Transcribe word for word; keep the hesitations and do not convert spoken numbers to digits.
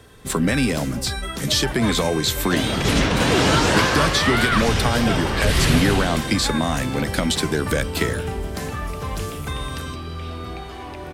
for many ailments, and shipping is always free. With Dutch, you'll get more time with your pets and year-round peace of mind when it comes to their vet care.